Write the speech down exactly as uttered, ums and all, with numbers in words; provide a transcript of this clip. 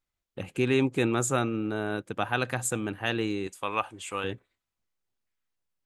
احكي لي، يمكن مثلا آه، تبقى حالك احسن من حالي، تفرحني شوية.